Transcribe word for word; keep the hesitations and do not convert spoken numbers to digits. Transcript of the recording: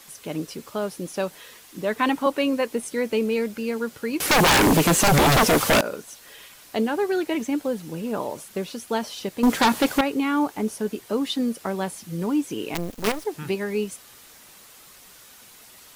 it's getting too close. And so they're kind of hoping that this year they may be a reprieve for them because some beaches are closed. Another really good example is Wales. There's just less shipping traffic right now, and so the oceans are less noisy. And whales are very